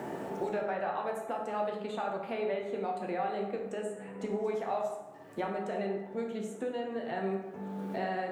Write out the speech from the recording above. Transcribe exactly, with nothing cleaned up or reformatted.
Oder bei der Arbeitsplatte habe ich geschaut, okay, welche Materialien gibt es, die wo ich auch ja, mit einem möglichst dünnen ähm, äh,